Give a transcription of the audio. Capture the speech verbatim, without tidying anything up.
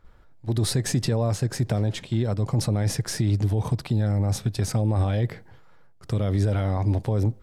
budú sexy tela, sexy tanečky a dokonca najsexy dôchodkyňa na svete Salma Hayek, ktorá vyzerá, no povedz,